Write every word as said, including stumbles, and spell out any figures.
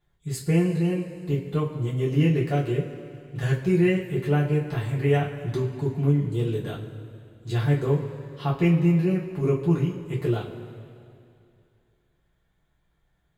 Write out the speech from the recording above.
Spain ᱨᱮᱱ TikTok ᱧᱮᱧᱮᱞᱤᱭᱟᱹ ᱞᱮᱠᱟᱜᱮ ᱫᱷᱟᱹᱨᱛᱤ ᱨᱮ ᱮᱠᱞᱟᱜᱮ ᱛᱟᱦᱮᱱ ᱨᱮᱭᱟᱜ ᱫᱩᱠ ᱠᱩᱠᱢᱩᱧ ᱧᱮᱞ ᱞᱮᱫᱟ, ᱡᱟᱦᱟᱸᱭ ᱫᱚ ᱦᱟᱯᱮᱱ ᱫᱤᱱ ᱨᱮ ᱯᱩᱨᱟᱹᱯᱩᱨᱤ ᱮᱠᱞᱟ ᱾